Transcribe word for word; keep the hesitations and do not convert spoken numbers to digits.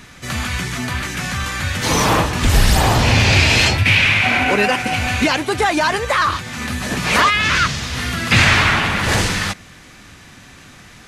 俺だってやるときはやるんだ。